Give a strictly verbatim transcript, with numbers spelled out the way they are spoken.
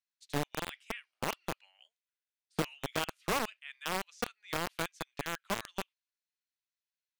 Still, well, I can't run the ball, so we got to throw it, and now all of a sudden the offense and Derek Carr look